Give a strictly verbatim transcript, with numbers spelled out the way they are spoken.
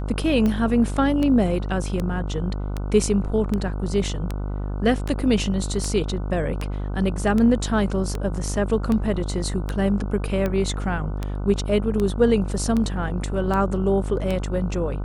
The king, having finally made, as he imagined, this important acquisition, left the commissioners to sit at Berwick and examine the titles of the several competitors who claimed the precarious crown, which Edward was willing for some time to allow the lawful heir to enjoy.